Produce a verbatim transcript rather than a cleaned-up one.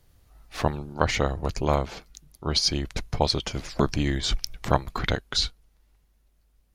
"From Russia with Love" received positive reviews from critics.